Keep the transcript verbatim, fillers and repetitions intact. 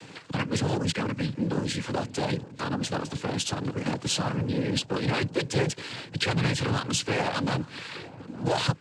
It was always going to beat me Lucy for that day. And it was that was the first time that we had the siren used, but he hated it. It came into an atmosphere, and then what happened?